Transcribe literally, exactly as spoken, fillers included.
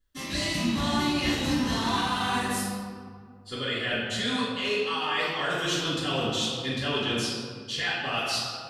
Somebody had two A I, artificial intelligence, intelligence chatbots